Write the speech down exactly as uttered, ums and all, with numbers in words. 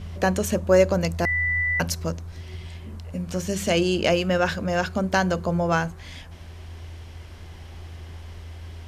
tanto se puede conectar a hotspot. Entonces ahí, ahí me vas, me vas contando cómo vas.